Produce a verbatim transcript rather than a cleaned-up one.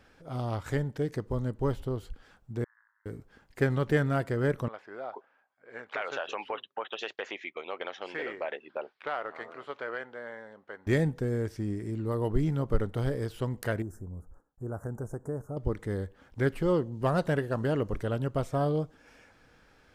a gente que pone puestos de que no tienen nada que ver con la ciudad. Entonces, claro, o sea, son puestos específicos, ¿no? Que no son sí, de los bares y tal. Claro, que incluso te venden pendientes y, y luego vino, pero entonces son carísimos. Y la gente se queja porque, de hecho, van a tener que cambiarlo, porque el año pasado